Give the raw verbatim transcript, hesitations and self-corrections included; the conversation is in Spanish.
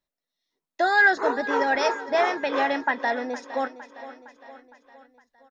Todos los competidores deben pelear en pantalones cortos.